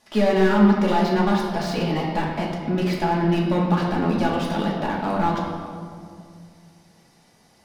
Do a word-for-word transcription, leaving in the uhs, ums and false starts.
Kielinen ammattilaisena vastata siihen, että, että miksi tämä on niin pompahtanut jalustalle tämä kauraus?